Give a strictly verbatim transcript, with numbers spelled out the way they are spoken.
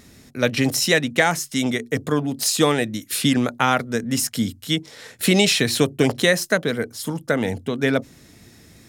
L'agenzia di casting e produzione di film hard di Schicchi finisce sotto inchiesta per sfruttamento della